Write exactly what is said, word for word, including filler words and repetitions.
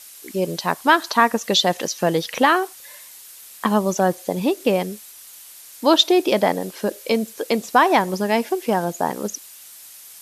jeden Tag macht. Tagesgeschäft ist völlig klar. Aber wo soll es denn hingehen? Wo steht ihr denn in, in, in zwei Jahren? Muss doch gar nicht fünf Jahre sein. Wo,